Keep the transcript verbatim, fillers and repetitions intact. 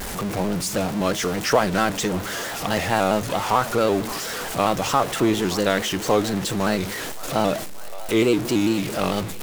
components that much, or I try not to. I have a Hakko, uh, the hot tweezers that actually plugs into my uh, eight eight D uh,